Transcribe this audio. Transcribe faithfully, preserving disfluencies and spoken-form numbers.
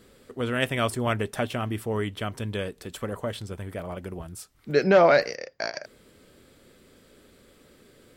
Was there anything else you wanted to touch on before we jumped into to Twitter questions? I think we got a lot of good ones. No, I, I,